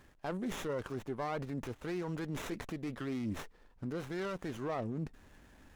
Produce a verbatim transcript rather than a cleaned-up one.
Every circle is divided into three hundred sixty degrees, and as the Earth is round,